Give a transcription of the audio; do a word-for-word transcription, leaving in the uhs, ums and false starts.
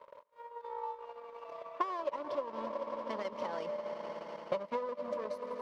Hi, I'm Katie. And I'm Kelly. And if you're looking for a